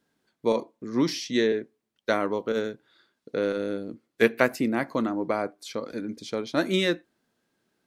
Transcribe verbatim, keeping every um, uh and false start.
و روش یه در واقع دقتی نکنم و بعد انتشارش نه، این